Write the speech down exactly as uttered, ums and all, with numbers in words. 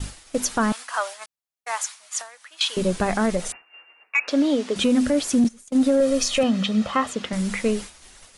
Its fine color and grassiness are appreciated by artists. To me, the juniper seems a singularly strange and taciturn tree.